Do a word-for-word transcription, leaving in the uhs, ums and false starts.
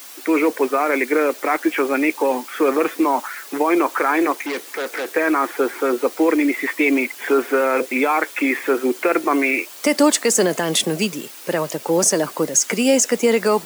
tu že opozarjali, gre praktično za neko svojevrstno vojno krajino, ki je prepletena s, s zapornimi sistemi, s, z jarki, s, z utrdbami. Te točke se natančno vidi, prav tako se lahko razkrije, iz katerega